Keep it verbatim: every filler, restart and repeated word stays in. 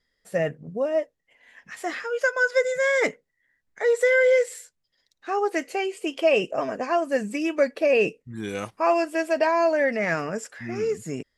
I said, what? I said, how are you talking about fifty cent? Are you serious? How was a tasty cake? Oh my God, how was a zebra cake? Yeah. How is this a dollar now? It's crazy. Mm.